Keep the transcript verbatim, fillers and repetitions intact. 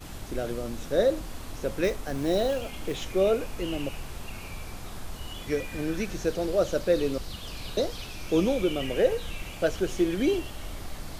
c'est l'arrivée en Israël, qui s'appelait Aner, Eshkol et Mamre. On nous dit que cet endroit s'appelle Mamre, au nom de Mamre, parce que c'est lui